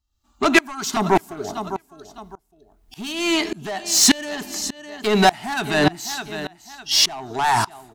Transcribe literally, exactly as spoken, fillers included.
Look at verse number four. He that sitteth in the heavens shall laugh.